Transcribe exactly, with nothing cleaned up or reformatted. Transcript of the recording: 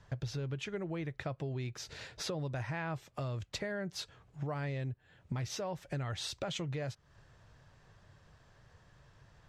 episode, but you're going to wait a couple weeks. So on the behalf of Terrence, Ryan, myself, and our special guest,